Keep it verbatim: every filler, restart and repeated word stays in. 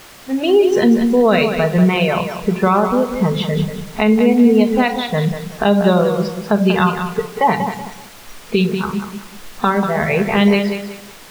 The means employed by the male to draw the attention and win the affection of those of the opposite sex, female, are varied and